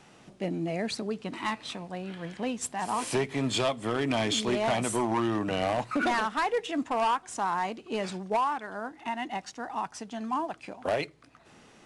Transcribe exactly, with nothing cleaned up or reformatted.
in there so we can actually release that oxygen. Thickens up very nicely, yes. Kind of a roux now. Now, hydrogen peroxide is water and an extra oxygen molecule. Right.